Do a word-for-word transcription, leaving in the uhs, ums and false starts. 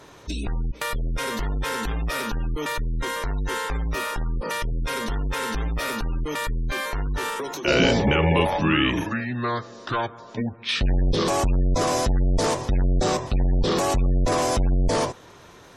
And number three, Rina Cappuccino.